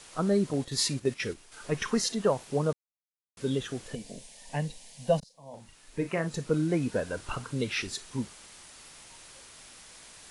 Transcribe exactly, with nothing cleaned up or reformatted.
Unable to see the joke, I twisted off one of the little table, and, thus armed, began to belabour the pugnacious group.